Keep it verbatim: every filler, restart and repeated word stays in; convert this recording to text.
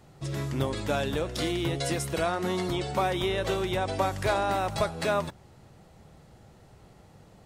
Но в далекие те страны не поеду я пока, пока...